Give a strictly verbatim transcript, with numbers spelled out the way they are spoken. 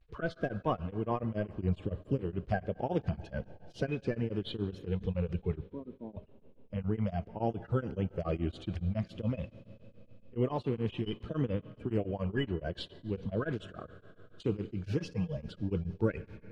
press that button, it would automatically instruct Quitter to pack up all the content, send it to any other service that implemented the Quitter protocol, and remap all the current link values to the next domain. It would also initiate permanent three oh one redirects with my registrar, so that existing links wouldn't break.